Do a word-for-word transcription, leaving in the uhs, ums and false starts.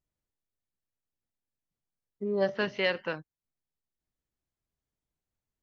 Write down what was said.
Sí, eso es cierto.